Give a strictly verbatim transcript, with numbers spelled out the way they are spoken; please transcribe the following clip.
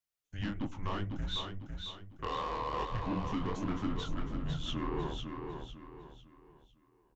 the end of nineties, uh, people that are